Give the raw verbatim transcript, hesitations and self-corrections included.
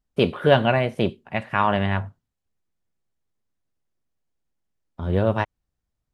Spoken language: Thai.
สิบเครื่องก็ได้สิบแอคเคาท์เลยไหมครับเออเยอะไป